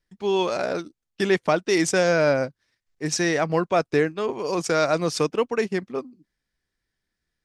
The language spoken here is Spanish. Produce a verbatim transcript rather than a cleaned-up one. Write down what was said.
tipo, a- que le falte esa, ese amor paterno, o sea, a nosotros, por ejemplo,